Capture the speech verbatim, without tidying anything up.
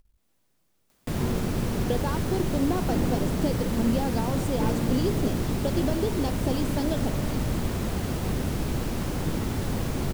प्रतापपुर कुंदा पथ पर स्थित भंगिया गांव से आज पुलिस ने प्रतिबंधित नक्सली संगठन